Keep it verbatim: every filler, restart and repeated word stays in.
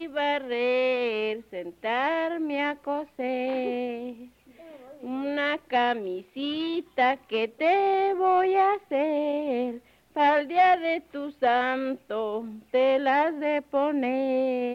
barrer, sentarme a coser una camisita que te voy a hacer, para el día de tu santo te las de poner.